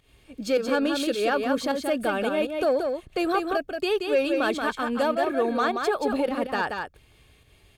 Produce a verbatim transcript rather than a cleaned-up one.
जेव्हा मी श्रेया घोषालचे गाणे ऐकतो तेव्हा प्रत्येक वेळी माझ्या अंगावर रोमांच उभे राहतात.